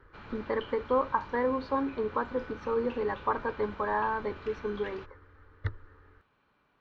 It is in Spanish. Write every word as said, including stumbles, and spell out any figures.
Interpretó a Ferguson en cuatro episodios de la cuarta temporada de Prison Break.